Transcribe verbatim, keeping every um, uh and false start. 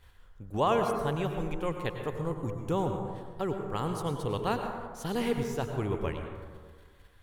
গোৱাৰ স্থানীয় সংগীতৰ ক্ষেত্ৰখনৰ উদ্যম আৰু প্ৰাণ চঞ্চলতাক চালেহে বিশ্বাস কৰিব পাৰি।